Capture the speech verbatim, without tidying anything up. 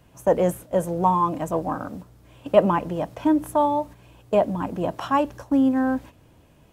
that is as long as a worm. It might be a pencil, it might be a pipe cleaner,